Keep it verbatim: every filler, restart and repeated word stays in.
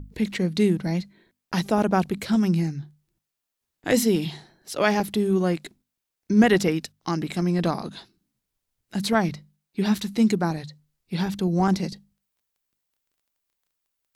Picture of dude, right? I thought about becoming him. I see. So I have to, like, meditate on becoming a dog. That's right. You have to think about it. You have to want it.